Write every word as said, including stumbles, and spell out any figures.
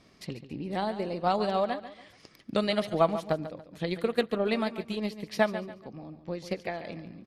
selectividad de la I V A U de ahora, donde nos jugamos tanto. O sea, yo creo que el problema que tiene este examen, como puede ser en